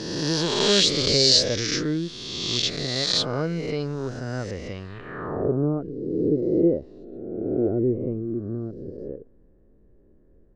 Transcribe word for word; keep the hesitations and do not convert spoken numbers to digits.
Source is the truth, which connects one thing with another thing. Not